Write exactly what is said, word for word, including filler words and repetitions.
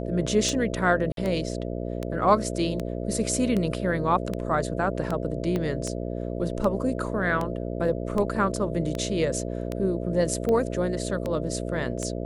The magician retired in haste, and Augustine, who succeeded in carrying off the prize without the help of the demons, was publicly crowned by the proconsul Vindicius, who from thenceforth joined the circle of his friends.